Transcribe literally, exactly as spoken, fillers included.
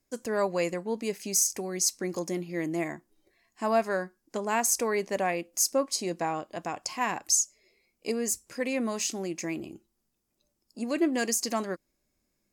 a throwaway. There will be a few stories sprinkled in here and there. However, the last story that I spoke to you about, about taps, it was pretty emotionally draining. You wouldn't have noticed it on the